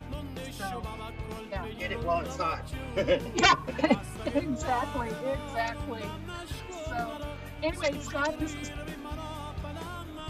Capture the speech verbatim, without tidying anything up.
So, yeah. Get it while it's hot. Yeah, exactly, exactly. So, anyway, Scott, this is